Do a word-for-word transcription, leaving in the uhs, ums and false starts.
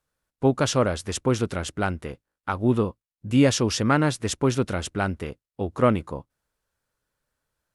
poucas horas despois do trasplante, agudo, días ou semanas despois do trasplante, ou crónico.